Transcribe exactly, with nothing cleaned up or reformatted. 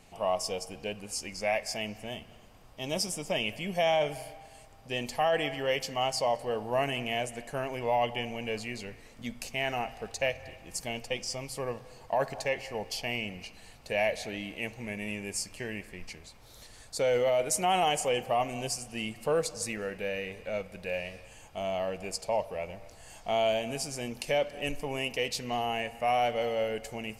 process that did this exact same thing. And this is the thing, if you have the entirety of your H M I software running as the currently logged in Windows user, you cannot protect it. It's going to take some sort of architectural change to actually implement any of the security features. So uh, this is not an isolated problem, and this is the first zero day of the day, uh, or this talk rather. Uh, and this is in K E P Infolink H M I five oh oh two